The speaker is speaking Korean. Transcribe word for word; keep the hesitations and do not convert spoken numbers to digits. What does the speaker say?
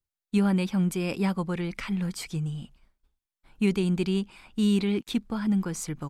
요한의 형제 야고보를 칼로 죽이니 유대인들이 이 일을 기뻐하는 것을 보고